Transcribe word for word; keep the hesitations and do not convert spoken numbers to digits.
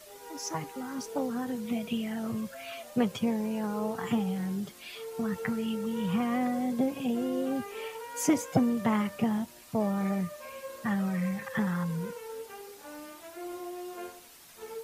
I've lost a lot of video material, and luckily we had a system backup for our um,